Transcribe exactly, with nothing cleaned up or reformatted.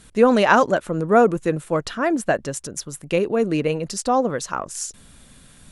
The only outlet from the road within four times that distance was the gateway leading into Stolliver's house.